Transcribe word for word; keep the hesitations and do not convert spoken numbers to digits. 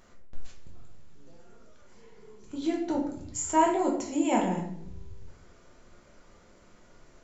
ютуб салют вера